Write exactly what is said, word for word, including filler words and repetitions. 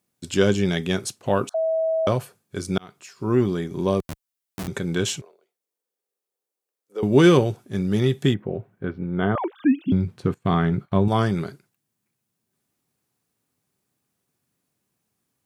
judging against parts of yourself is not truly loving unconditionally. The will in many people is now seeking to find alignment.